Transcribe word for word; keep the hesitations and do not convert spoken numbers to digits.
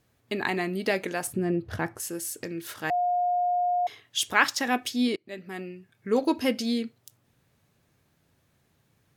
in einer niedergelassenen Praxis in Freiburg. Sprachtherapie nennt man Logopädie.